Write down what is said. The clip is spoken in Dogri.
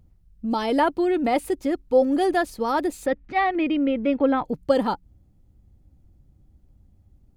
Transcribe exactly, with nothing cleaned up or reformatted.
मायलापुर मैस्स च पोंगल दा सोआद सच्चैं मेरी मेदें कोला उप्पर हा।